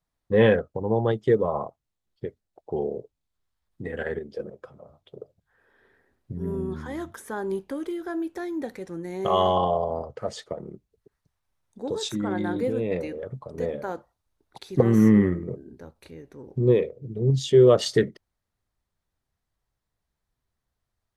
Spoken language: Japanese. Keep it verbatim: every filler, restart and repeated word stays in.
ねえ、このままいけば結構狙えるんじゃないかなと。ううん、早ん。くさ、二刀流が見たいんだけどね。ああ、確かに。今ごがつから投年げるって言っね、やるかね。てた気うがするん。んだけど。ねえ、練習はして